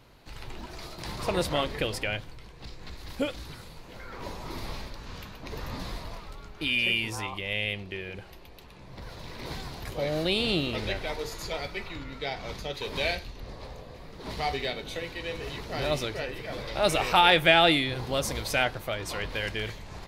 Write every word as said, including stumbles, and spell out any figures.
Summon this monk, kill this guy. Huh. Easy game, dude. Clean. I think that was. I think you, you got a touch of death. You probably got a trinket in it. You probably, that was, you a, probably, you got a, that was a high value blessing of sacrifice right there, dude.